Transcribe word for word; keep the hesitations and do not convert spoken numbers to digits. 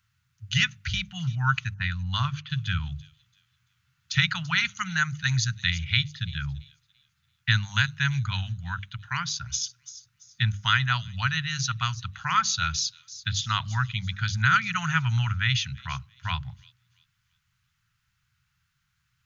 Give people work that they love to do. Take away from them things that they hate to do, and let them go work the process and find out what it is about the process that's not working, because now you don't have a motivation pro- problem.